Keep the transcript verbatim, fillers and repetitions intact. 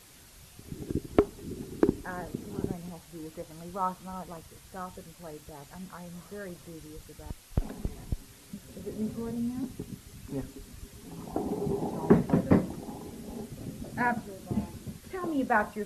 uh, we're going to have to do this differently. Ross and I would like to stop it and play it back. I'm, I'm very dubious about it. Is it recording now? Yeah. Uh, tell me about your